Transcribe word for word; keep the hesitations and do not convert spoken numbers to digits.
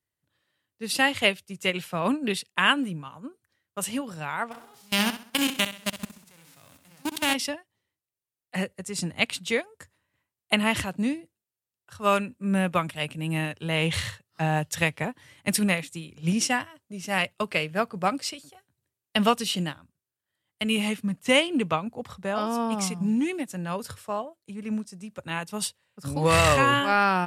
Dus zij geeft die telefoon dus aan die man. Wat heel raar was. Ja. En die telefoon. En toen zei ze, het is een ex-junk. En hij gaat nu gewoon mijn bankrekeningen leeg uh, trekken. En toen heeft die Lisa, die zei, oké, okay, welke bank zit je? En wat is je naam? En die heeft meteen de bank opgebeld. Oh. Ik zit nu met een noodgeval. Jullie moeten die... Nou, het was gewoon wow.